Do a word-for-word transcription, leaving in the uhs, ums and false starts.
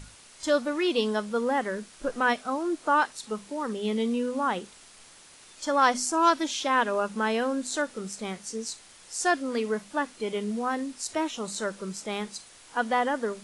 till the reading of the letter put my own thoughts before me in a new light, till I saw the shadow of my own circumstances suddenly reflected in one special circumstance of that other